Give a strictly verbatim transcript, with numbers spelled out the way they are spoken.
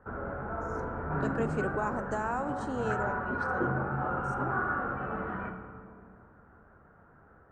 Eu prefiro guardar o dinheiro à vista na poupança